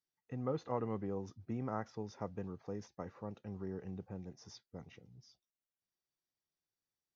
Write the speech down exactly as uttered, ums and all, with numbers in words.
In most automobiles, beam axles have been replaced by front and rear independent suspensions.